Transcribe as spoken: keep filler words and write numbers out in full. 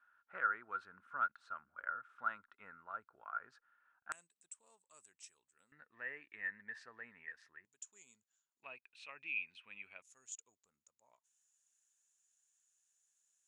Harry was in front somewhere, flanked in likewise, and the twelve other children lay in miscellaneously between, like sardines when you have first opened the box.